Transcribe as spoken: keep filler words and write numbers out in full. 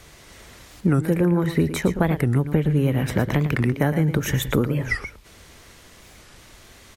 No te lo hemos dicho para que no perdieras la tranquilidad en tus estudios.